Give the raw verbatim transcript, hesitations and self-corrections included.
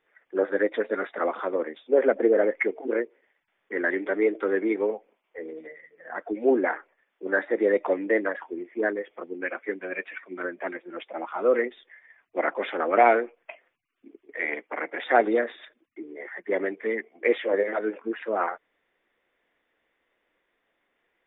los derechos de los trabajadores. No es la primera vez que ocurre. El Ayuntamiento de Vigo eh, acumula una serie de condenas judiciales por vulneración de derechos fundamentales de los trabajadores, por acoso laboral, eh, por represalias, y efectivamente eso ha llegado incluso a